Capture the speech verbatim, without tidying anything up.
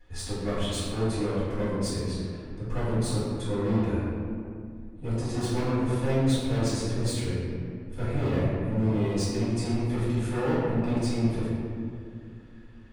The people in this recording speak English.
established as forty-odd provinces, the province of Taurida. Yet it is one of the famous places of history, for here, in the years eighteen fifty-four and eighteen fifty,